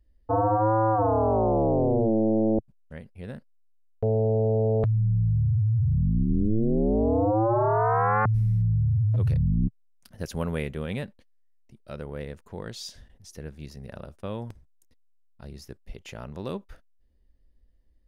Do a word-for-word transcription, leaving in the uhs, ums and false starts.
Right, hear that? Okay, that's one way of doing it. The other way, of course, instead of using the L F O, I'll use the pitch envelope.